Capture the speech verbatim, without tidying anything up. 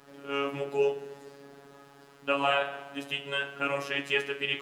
в муку. Дала действительно хорошее тесто перекусить.